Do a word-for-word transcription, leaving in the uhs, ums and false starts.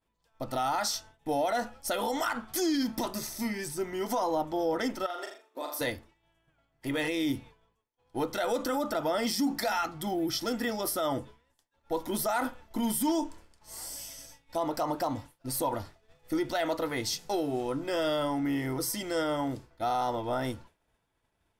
Para trás. Bora. Sai o remate. Para a defesa, meu. Vá lá, bora. Entrar, né? Pode Ribéry. Outra, outra, outra. Bem jogado. Excelente triangulação. Pode cruzar. Cruzou. Calma, calma, calma. Da sobra. Filipe Lema outra vez. Oh, não, meu. Assim não. Calma, bem.